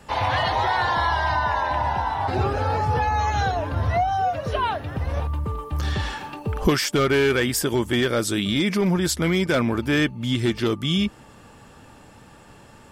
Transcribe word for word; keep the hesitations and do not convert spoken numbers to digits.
هشدار رئیس قوه قضاییه جمهوری اسلامی در مورد بی‌حجابی